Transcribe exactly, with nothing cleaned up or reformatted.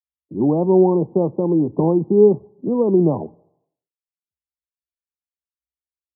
You ever want to sell some of your toys here? You let me know.